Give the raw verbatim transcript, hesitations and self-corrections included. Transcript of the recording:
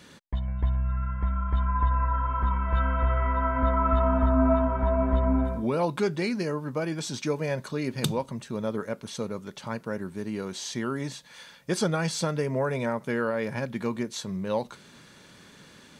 Well, good day there, everybody. This is Joe Van Cleve. Hey, welcome to another episode of the Typewriter Videos series. It's a nice Sunday morning out there. I had to go get some milk.